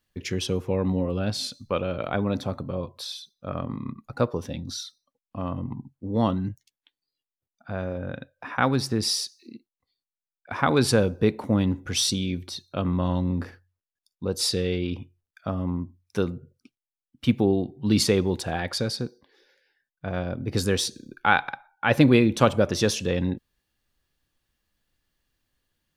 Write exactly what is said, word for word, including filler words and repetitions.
picture so far, more or less. But uh, I want to talk about um, a couple of things. Um, one, uh, how is this? How is uh, Bitcoin perceived among, let's say, um, the people least able to access it? Uh, because there's, I, I think we talked about this yesterday, and